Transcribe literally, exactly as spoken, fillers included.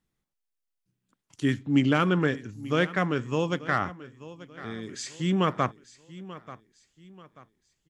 Και μιλάνε με δέκα με δώδεκα ε, σχήματα, σχήματα, σχήματα